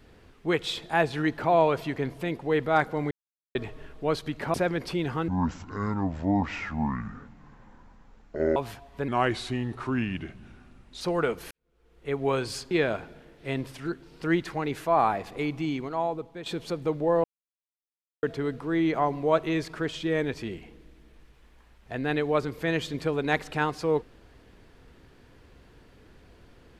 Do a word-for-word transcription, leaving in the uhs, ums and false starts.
which, as you recall, if you can think way back when we did, was because seventeen hundredth anniversary of the Nicene Creed. Sort of. It was yeah, in three twenty-five A D when all the bishops of the world to agree on what is Christianity. And then it wasn't finished until the next council.